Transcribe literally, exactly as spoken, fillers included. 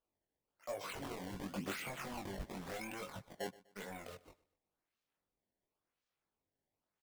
Auch hier wurde die Beschaffung der Gewände abrupt beendet.